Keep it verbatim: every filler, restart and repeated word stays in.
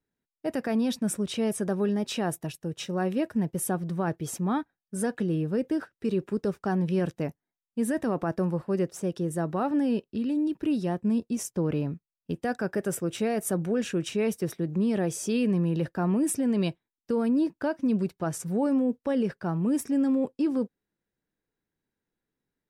Это, конечно, случается довольно часто, что человек, написав два письма, заклеивает их, перепутав конверты. Из этого потом выходят всякие забавные или неприятные истории. И так как это случается большую частью с людьми рассеянными и легкомысленными, то они как-нибудь по-своему, по-легкомысленному и вы